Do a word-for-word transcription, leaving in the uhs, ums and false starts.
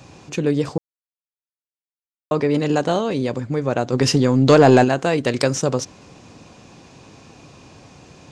Chulo y es jugo que viene enlatado y ya pues muy barato, qué sé yo, un dólar la lata y te alcanza a pasar